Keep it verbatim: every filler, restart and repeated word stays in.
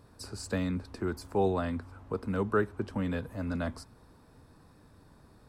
sustained to its full length with no break between it and the next.